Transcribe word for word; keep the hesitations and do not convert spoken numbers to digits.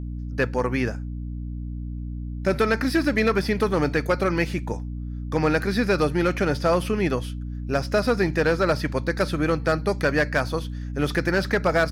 de por vida. Tanto en la crisis de mil novecientos noventa y cuatro en México, como en la crisis de dos mil ocho en Estados Unidos, las tasas de interés de las hipotecas subieron tanto que había casos en los que tenías que pagar